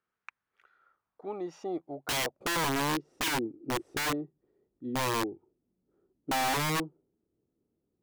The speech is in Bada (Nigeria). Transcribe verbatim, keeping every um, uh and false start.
Kunisi uka kuanisi, nse, yu, nlong.